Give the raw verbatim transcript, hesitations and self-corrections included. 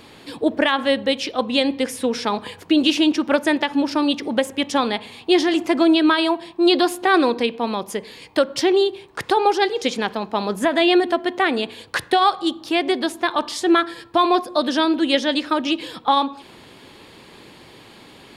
Uprawy być objętych suszą, w pięćdziesięciu procentach muszą mieć ubezpieczone. Jeżeli tego nie mają, nie dostaną tej pomocy. To czyli kto może liczyć na tą pomoc? Zadajemy to pytanie. Kto i kiedy dosta- otrzyma pomoc od rządu, jeżeli chodzi o